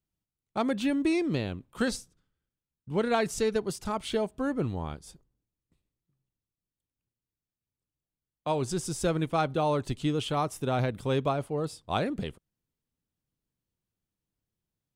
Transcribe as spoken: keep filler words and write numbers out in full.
I'm a Jim Beam man. Chris, what did I say that was top shelf bourbon was? Oh, is this the seventy-five dollar tequila shots that I had Clay buy for us? I didn't pay for it.